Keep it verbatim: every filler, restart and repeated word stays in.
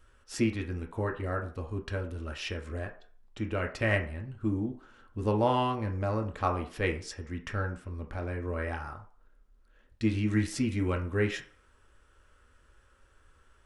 seated in the courtyard of the Hôtel de la Chevrette, to D'Artagnan, who, with a long and melancholy face, had returned from the Palais Royal. "Did he receive you ungraciously?"